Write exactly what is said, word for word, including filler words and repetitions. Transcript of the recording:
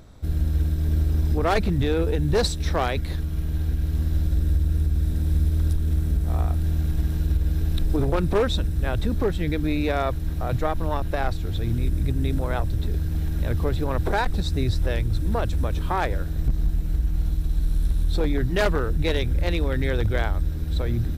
what I can do in this trike uh, with one person. Now, two person, you're going to be uh, uh, dropping a lot faster, so you need you're going to need more altitude. And of course, you want to practice these things much, much higher, so you're never getting anywhere near the ground. So you